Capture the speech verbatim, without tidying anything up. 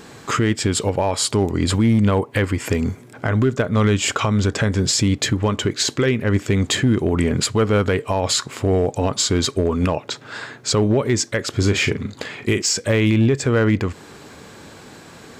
creators of our stories, we know everything. And with that knowledge comes a tendency to want to explain everything to the audience, whether they ask for answers or not. So what is exposition? It's a literary device